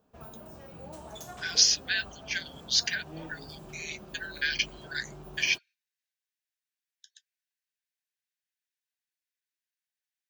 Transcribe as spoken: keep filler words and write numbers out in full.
As Samantha Jones kept overlooking international recognition.